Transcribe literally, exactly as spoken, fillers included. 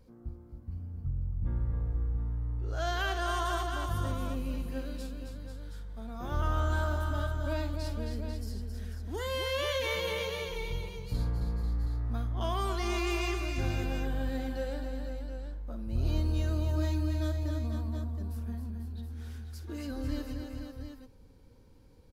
Blood on my fingers, on all of my bracelets, rings, my only reminder. But me and you ain't nothing, nothing friends, 'cause we all live